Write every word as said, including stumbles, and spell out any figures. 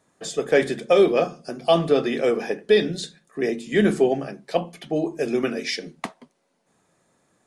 Lights located over and under the overhead bins create uniform and comfortable illumination.